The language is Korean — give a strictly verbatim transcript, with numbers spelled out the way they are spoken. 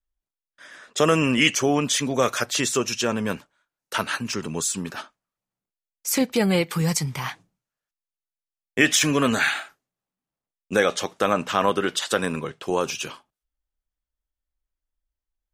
저는 이 좋은 친구가 같이 있어주지 않으면 단 한 줄도 못 씁니다. 술병을 보여준다. 이 친구는 내가 적당한 단어들을 찾아내는 걸 도와주죠.